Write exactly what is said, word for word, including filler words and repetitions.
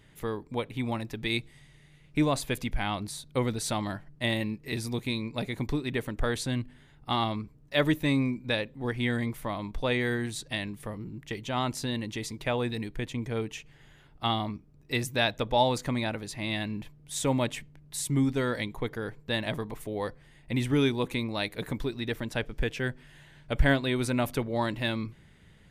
for what he wanted to be. He lost fifty pounds over the summer and is looking like a completely different person. Um, everything that we're hearing from players and from Jay Johnson and Jason Kelly, the new pitching coach, um, is that the ball is coming out of his hand so much smoother and quicker than ever before. And he's really looking like a completely different type of pitcher. Apparently it was enough to warrant him